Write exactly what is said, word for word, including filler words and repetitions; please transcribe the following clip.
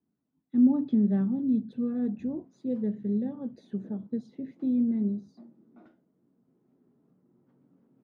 Am wakken daɣen yetturaǧu sya d afella ad d-tessufeɣ tasfift i yiman-is.